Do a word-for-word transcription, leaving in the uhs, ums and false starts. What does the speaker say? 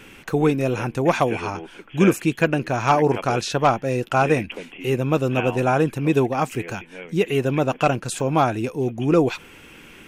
ka weyn ee lahanta waxa uu ahaa gulufkii ka dhanka ahaa ururka al-shabaab ee ay qaadeen ciidamada nabad ilaalinta midowda Afrika iyo ciidamada qaranka Soomaaliya oo guulo wax